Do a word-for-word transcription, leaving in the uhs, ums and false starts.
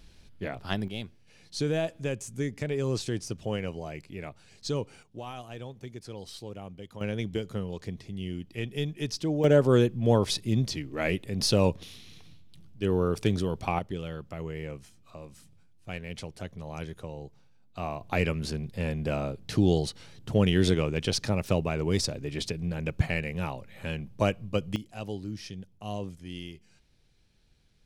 yeah. behind the game. So that that's the kind of illustrates the point of like, you know, so while I don't think it's going to slow down Bitcoin, I think Bitcoin will continue and, and it's to whatever it morphs into. Right. And so there were things that were popular by way of, of financial technological uh, items and, and uh, tools twenty years ago that just kind of fell by the wayside. They just didn't end up panning out. And, but, but the evolution of the